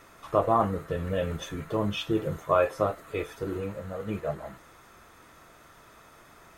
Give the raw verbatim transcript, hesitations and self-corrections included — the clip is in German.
Der Baan mit dem Namen Python steht im Freizeit Efteling in den Niederlanden.